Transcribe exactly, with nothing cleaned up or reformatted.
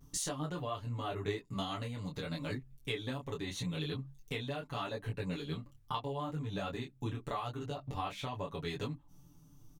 ശാതവാഹൻമാരുടെ നാണയമുദ്രണങ്ങൾ എല്ലാ പ്രദേശങ്ങളിലും എല്ലാ കാലഘട്ടങ്ങളിലും അപവാദമില്ലാതെ ഒരു പ്രാകൃത ഭാഷാവകഭേദം